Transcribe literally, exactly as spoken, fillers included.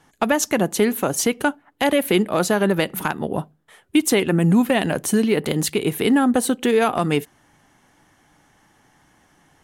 Og hvad skal der til for at sikre, at F N også er relevant fremover? Vi taler med nuværende og tidligere danske F N-ambassadører om F N.